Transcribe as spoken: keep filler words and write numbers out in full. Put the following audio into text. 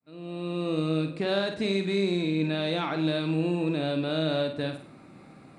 كاتبين يعلمون ما تفعلون